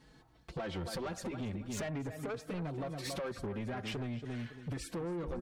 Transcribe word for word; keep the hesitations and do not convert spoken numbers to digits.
Pleasure. So let's dig in. Sandy, the first thing I'd love to start with is actually the story of